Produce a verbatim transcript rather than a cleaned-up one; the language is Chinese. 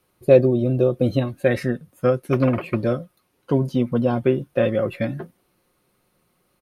再度赢得本项赛事，则自动取得洲际国家杯代表权。